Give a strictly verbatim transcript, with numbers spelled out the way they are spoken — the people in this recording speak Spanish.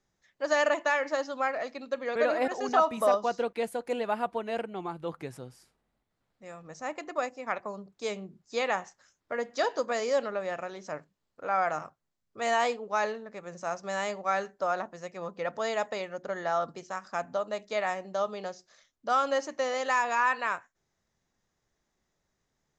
No sabe restar, no sabe sumar, el que no terminó el Pero colegio, es pero ese una sos pizza vos. cuatro quesos que le vas a poner nomás dos quesos. Dios, ¿me sabes que te puedes quejar con quien quieras? Pero yo tu pedido no lo voy a realizar, la verdad. Me da igual lo que pensás, me da igual todas las pizzas que vos quieras. Puedes ir a pedir en otro lado, en Pizza Hut, donde quieras, en Domino's, donde se te dé la gana.